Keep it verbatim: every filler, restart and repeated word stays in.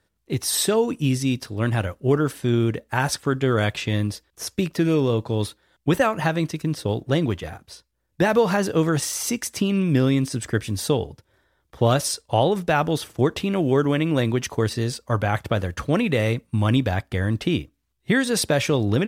It's so easy to learn how to order food, ask for directions, speak to the locals without having to consult language apps. Babbel has over sixteen million subscriptions sold. Plus, all of Babbel's fourteen award-winning language courses are backed by their twenty-day money-back guarantee. Here's a special limited